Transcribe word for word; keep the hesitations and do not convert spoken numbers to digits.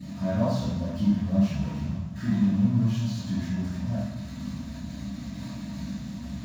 I am also, by keeping lunch waiting, treating an English institution with contempt.